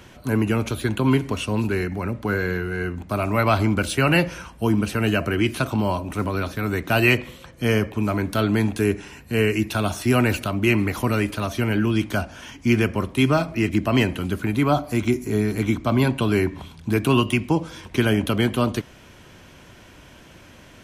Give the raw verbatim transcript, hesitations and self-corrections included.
El millón ochocientos mil pues son de, bueno, pues para nuevas inversiones o inversiones ya previstas como remodelaciones de calles, eh, fundamentalmente eh, instalaciones también, mejora de instalaciones lúdicas y deportivas y equipamiento. En definitiva, equi- eh, equipamiento de, de todo tipo que el Ayuntamiento antes